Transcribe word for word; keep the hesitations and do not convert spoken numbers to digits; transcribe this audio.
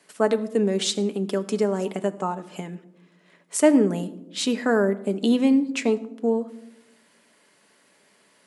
flooded with emotion and guilty delight at the thought of him. Suddenly, she heard an even, tranquil